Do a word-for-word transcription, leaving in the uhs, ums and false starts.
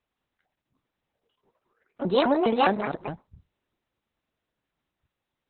Демоны Леонардо.